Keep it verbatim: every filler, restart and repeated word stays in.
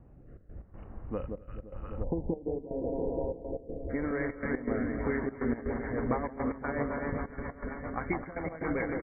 Vâng. Interesting, man. About I keep trying to remember.